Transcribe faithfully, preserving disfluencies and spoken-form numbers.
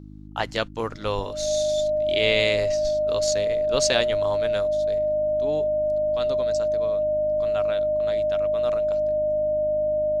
allá por los diez, doce, doce años más o menos. eh. ¿Tú cuándo comenzaste con, con la, ra- con la guitarra? ¿Cuándo arrancaste?